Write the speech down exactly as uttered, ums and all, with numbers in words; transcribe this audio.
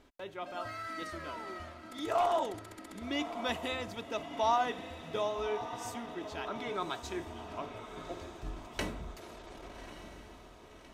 Did I drop out? Yes or no? Yo! Mick Mahans with the five dollar super chat. I'm getting on my chair.